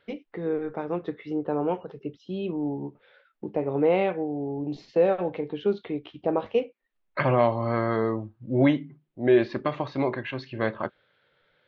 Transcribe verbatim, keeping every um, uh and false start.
que, par exemple, te cuisine ta maman quand tu étais petit ou, ou ta grand-mère ou une sœur ou quelque chose que- qui t'a marqué? Alors, euh, oui, mais c'est pas forcément quelque chose qui va être